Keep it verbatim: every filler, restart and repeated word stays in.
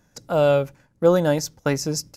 of really nice places